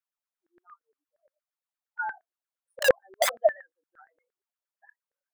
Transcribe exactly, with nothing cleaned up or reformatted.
not enjoy it. Um, so I love that as a driving factor.